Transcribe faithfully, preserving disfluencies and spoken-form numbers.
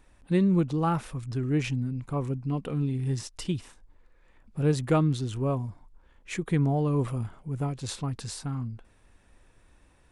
An inward laugh of derision uncovered not only his teeth, but his gums as well, shook him all over without the slightest sound.